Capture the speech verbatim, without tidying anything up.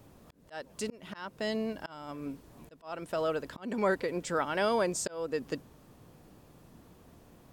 That didn't happen. Um, the bottom fell out of the condo market in Toronto, and so the, the